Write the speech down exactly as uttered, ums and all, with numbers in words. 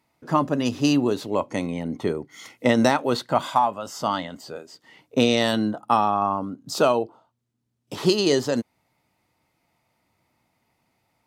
company he was looking into, and that was Cahava Sciences. And um, so he is an